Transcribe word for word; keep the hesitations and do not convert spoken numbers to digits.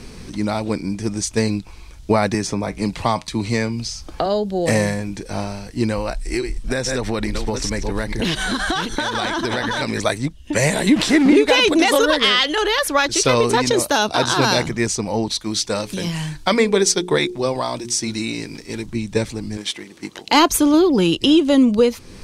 You know, I went into this thing where I did some like impromptu hymns. Oh boy! And uh, you know, it, that, that stuff wasn't even supposed to make the record. And like the record company was like, "You man, are you kidding me? You, you gotta put this on record." I know that's right. You so, can't be touching you know, stuff. Uh-uh. I just went back and did some old school stuff. And, yeah. I mean, but it's a great, well-rounded C D, and it'll be definitely ministry to people. Absolutely, yeah. Even with